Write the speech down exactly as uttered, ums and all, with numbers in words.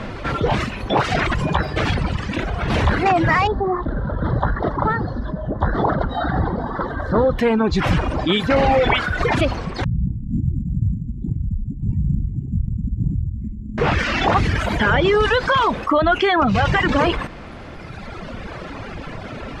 想定の術、異常を見つけ。タイウルコン、この件はわかるかい？